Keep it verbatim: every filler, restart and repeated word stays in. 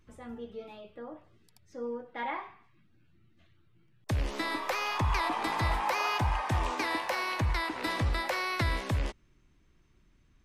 sa video na ito. So, tara!